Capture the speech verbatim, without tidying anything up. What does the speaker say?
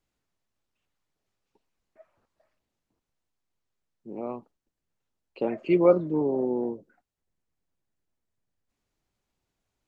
اه، كان في برضو.